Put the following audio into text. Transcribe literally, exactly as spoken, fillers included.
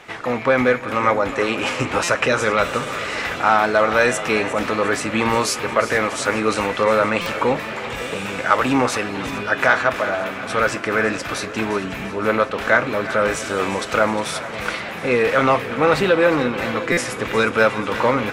Como pueden ver, pues no me aguanté y lo saqué hace rato. Uh, la verdad es que en cuanto lo recibimos de parte de nuestros amigos de Motorola México, eh, abrimos el, la caja para pues, ahora sí que ver el dispositivo y, y volverlo a tocar. La otra vez se los mostramos, eh, no, bueno sí lo vieron en, en lo que es este poder p d a punto com, en